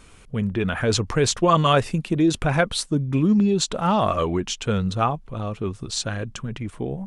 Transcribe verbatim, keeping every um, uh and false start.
When dinner has oppressed one, I think it is perhaps the gloomiest hour which turns up out of the sad twenty-four.